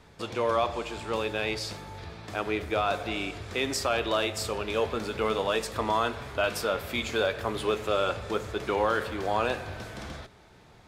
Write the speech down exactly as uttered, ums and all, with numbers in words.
The door up, which is really nice. And we've got the inside lights, so when he opens the door, the lights come on. That's a feature that comes with the, with the door if you want it.